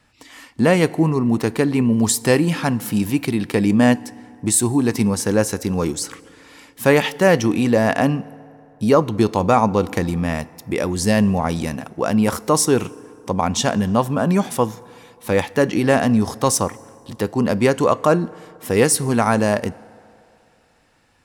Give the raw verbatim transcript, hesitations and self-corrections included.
لا يكون المتكلم مستريحا في ذكر الكلمات بسهولة وسلاسة ويسر، فيحتاج إلى أن يضبط بعض الكلمات بأوزان معينة، وأن يختصر. طبعا شأن النظم أن يحفظ، فيحتاج إلى أن يختصر لتكون أبياته أقل، فيسهل على